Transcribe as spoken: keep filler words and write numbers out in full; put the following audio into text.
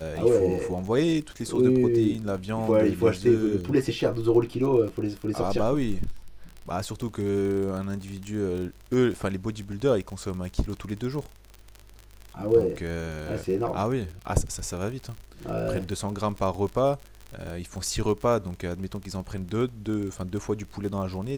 Euh, ah il ouais. faut, faut envoyer toutes les sources oui, de protéines, la viande. Ouais, il faut acheter œufs. Le poulet, c'est cher, douze euros le kilo, faut les, faut les sortir. Ah bah oui. Bah surtout qu'un individu, euh, eux, enfin les bodybuilders, ils consomment un kilo tous les deux jours. Ah ouais. Donc, euh, ah, c'est énorme. Ah oui, ah, ça, ça, ça va vite. Hein. Ouais. Ils prennent deux cents grammes par repas, euh, ils font six repas, donc admettons qu'ils en prennent deux, deux, enfin deux fois du poulet dans la journée,